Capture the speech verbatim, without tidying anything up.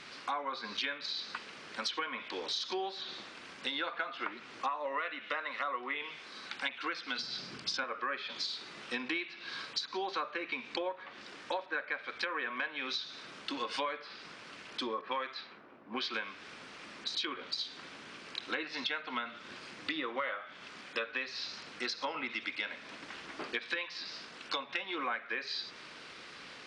hours in gyms and swimming pools. Schools in your country are already banning Halloween and Christmas celebrations. Indeed, schools are taking pork off their cafeteria menus to avoid, to avoid Muslim students. Ladies and gentlemen, be aware that this is only the beginning. If things continue like this,